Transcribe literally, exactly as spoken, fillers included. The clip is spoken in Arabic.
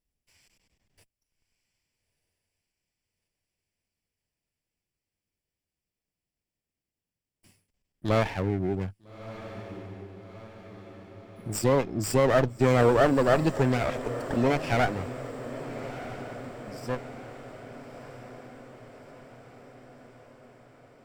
لا يا حبيبي، ايه ده؟ ازاي ازاي الارض دي؟ لو الارض الارض كنا كلنا اتحرقنا. ازاي؟